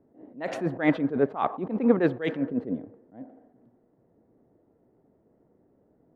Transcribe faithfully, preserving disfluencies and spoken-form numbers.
Next is branching to the top. You can think of it as break and continue, right?